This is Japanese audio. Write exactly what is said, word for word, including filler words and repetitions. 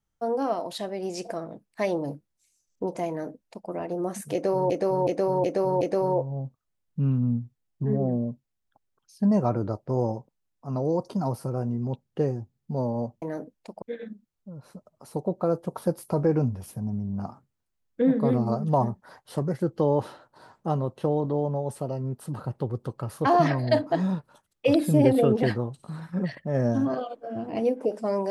がおしゃべり時間、タイムみたいなところありますけど、えど、えど、えど、えど、うん。うん、もう、セネガルだと、あの、大きなお皿に盛って、もなとこ。う、そ、そこから直接食べるんですよね、みんな。うん、うん、だから、うん。まあ、喋ると、あの、共同のお皿に唾が飛ぶとか、そういうあ、のもあ衛生るんでしょう面が。けど、ええ。ああ、よく考